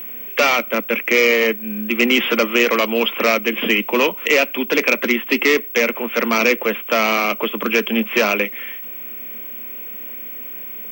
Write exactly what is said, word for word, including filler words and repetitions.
perché divenisse davvero la mostra del secolo e ha tutte le caratteristiche per confermare questa, questo progetto iniziale.